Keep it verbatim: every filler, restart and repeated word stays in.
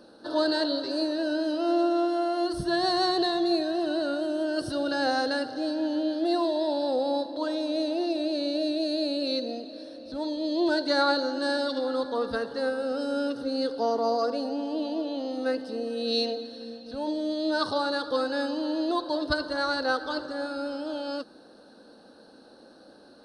خلقنا الإنسان من سلالة من طين ثم جعلناه نطفة في قرار مكين ثم خلقنا النطفة علقة